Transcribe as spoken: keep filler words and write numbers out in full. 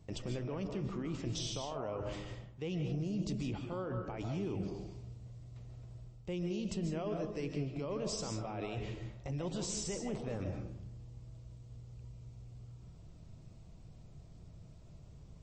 When they're going through grief and sorrow, they need to be heard by you. They need to know that they can go to somebody and they'll just sit with them.